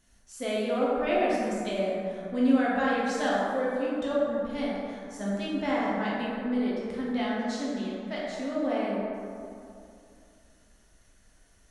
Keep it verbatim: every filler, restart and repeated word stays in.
Say your prayers, Miss Eyre, when you are by yourself, for if you don't repent, something bad might be permitted to come down the chimney and fetch you away.